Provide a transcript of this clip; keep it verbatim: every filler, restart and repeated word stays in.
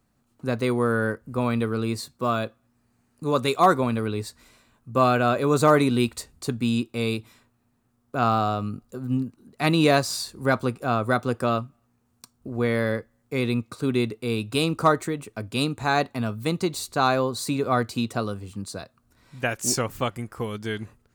that they were going to release, but well, they are going to release, but uh, it was already leaked to be a um, N E S replica, uh, replica where it included a game cartridge, a gamepad, and a vintage-style C R T television set. That's so fucking cool, dude.